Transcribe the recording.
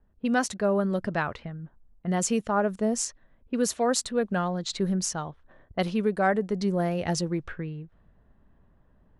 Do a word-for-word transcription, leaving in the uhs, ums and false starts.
He must go and look about him, and as he thought of this, he was forced to acknowledge to himself that he regarded the delay as a reprieve.